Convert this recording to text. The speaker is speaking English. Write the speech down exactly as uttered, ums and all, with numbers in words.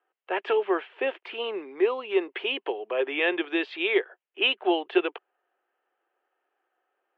That's over fifteen million people by the end of this year, equal to the